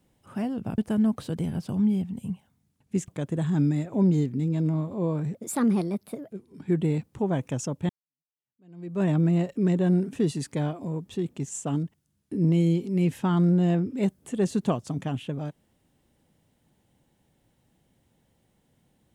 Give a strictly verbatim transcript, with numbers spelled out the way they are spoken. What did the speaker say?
själva utan också deras omgivning. Vi ska till det här med omgivningen och, och samhället. Hur det påverkas av pengar. Men om vi börjar med, med den fysiska och psykiska. Ni, ni fann ett resultat som kanske var